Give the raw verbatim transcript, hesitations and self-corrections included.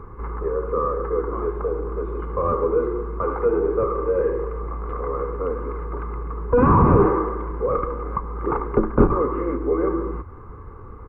Yeah, that's all right, good. This, this is fine. Well, this, I'm sending this up today. All right, thank you. What? Oh, geez, William.